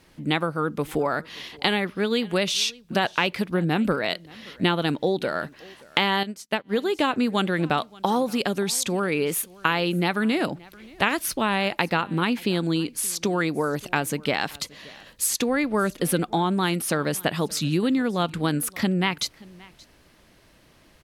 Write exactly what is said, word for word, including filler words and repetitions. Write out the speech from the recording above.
never heard before. And I really wish that I could remember it now that I'm older. And that really got me wondering about all the other stories I never knew. That's why I got my family Storyworth as a gift. Storyworth is an online service that helps you and your loved ones connect